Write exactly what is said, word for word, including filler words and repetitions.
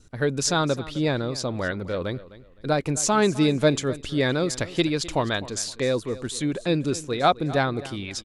I heard the sound of a piano somewhere in the building, and I consigned the inventor of pianos to hideous torment as scales were pursued endlessly up and down the keys.